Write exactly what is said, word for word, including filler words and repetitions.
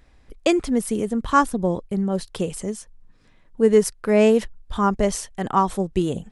Intimacy is impossible in most cases with this grave, pompous, and awful being.